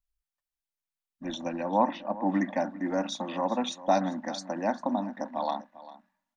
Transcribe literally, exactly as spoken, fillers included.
Des de llavors ha publicat diverses obres tant en castellà com en català.